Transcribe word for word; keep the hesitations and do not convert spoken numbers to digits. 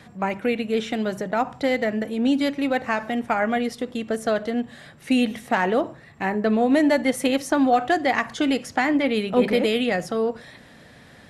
Microirrigation was adopted, and immediately what happened, farmer used to keep a certain field fallow, and the moment that they save some water, they actually expand their irrigated okay. area. So